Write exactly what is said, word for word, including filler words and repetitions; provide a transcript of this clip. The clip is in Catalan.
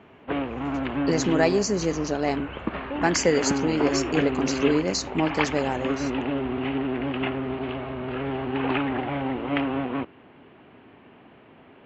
Les muralles de Jerusalem van ser destruïdes i reconstruïdes moltes vegades.